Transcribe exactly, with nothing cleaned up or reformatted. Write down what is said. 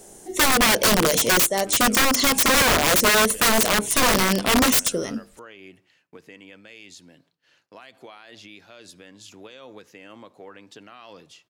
The thing about English is that you don't have to realize whether things are feminine or masculine. Afraid with any amazement. Likewise, ye husbands, dwell with them according to knowledge,